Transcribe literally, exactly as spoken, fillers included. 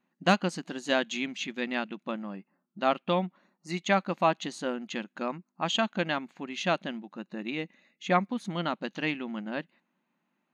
dacă se trezea Jim și venea după noi, dar Tom zicea că face să încercăm, așa că ne-am furișat în bucătărie și am pus mâna pe trei lumânări